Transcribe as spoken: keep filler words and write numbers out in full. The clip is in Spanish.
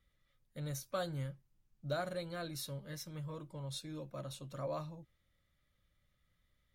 En España, Darren Allison es mejor conocido para su trabajo